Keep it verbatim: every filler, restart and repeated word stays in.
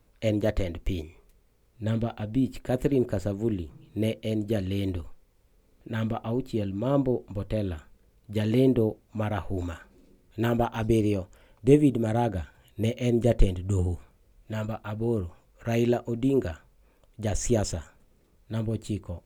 en jatend piny. Namba abich, Catherine Kasavuli ne en jalendo. Namba auchiel, Mambo Mbotela, jalendo marahuma. Namba abiriyo, David Maraga ne en jatend doho. Namba aboro, Raila Odinga, jasiasa. Namba ochiko,